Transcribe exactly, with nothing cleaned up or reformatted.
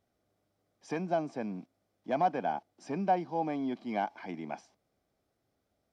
仙山線山寺仙台方面行きが入ります。